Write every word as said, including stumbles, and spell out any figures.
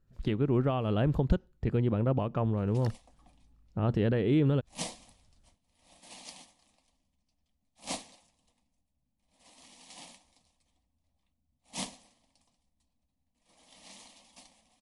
chịu cái rủi ro là lỡ em không thích thì coi như bạn đã bỏ công rồi, đúng không? Đó, thì ở đây ý em nói là